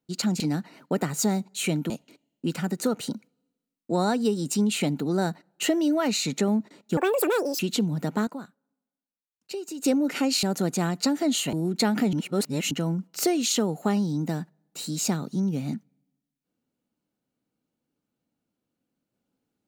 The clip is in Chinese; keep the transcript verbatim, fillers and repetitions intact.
唱纸呢，我打算选读与他的作品。我也已经选读了《春明外史》中有关徐志摩的八卦。这期节目开始，要作家张恨水读张恨水中最受欢迎的啼笑姻缘。